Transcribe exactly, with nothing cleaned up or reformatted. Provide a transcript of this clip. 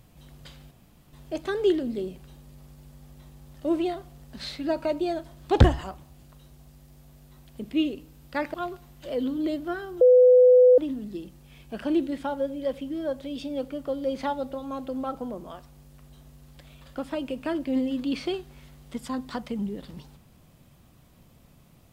étendis-le lait. Reviens sur la carrière, patata. Et puis, quelqu'un, elle leva le lait. Et quand il beffava di la figura, tu insegna che con lei stava tornando ma come morto. Quand fai che quelqu'un gli disse, te zal patenurmi.